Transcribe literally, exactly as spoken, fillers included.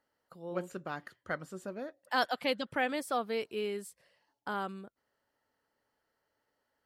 Cool. What's the back premises of it? Uh, okay, the premise of it is, um,